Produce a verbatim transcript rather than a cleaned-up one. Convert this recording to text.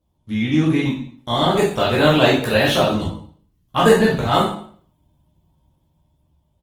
Video game ആകെ തകരാറിലായി crash ആകുന്നു. അതെന്റെ ഭ്രാന്ത്.